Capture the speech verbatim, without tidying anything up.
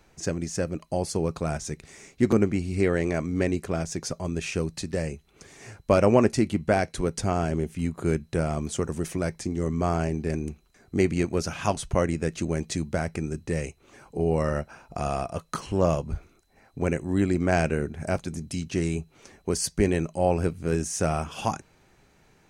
seventy-seven, also a classic. You're going to be hearing uh, many classics on the show today. But I want to take you back to a time, if you could um, sort of reflect in your mind, and maybe it was a house party that you went to back in the day, or uh, a club when it really mattered after the D J was spinning all of his uh, hot